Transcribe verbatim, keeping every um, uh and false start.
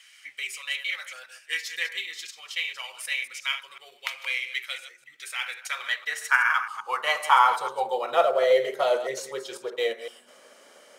based on that character, it's just, their opinion is just going to change all the same. It's not going to go one way because you decided to tell them at this time or that time, so it's going to go another way because it switches with their